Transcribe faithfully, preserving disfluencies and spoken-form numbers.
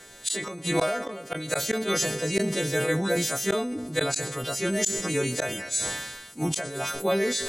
Se continuará con la tramitación de los expedientes de regularización de las explotaciones prioritarias, muchas de las cuales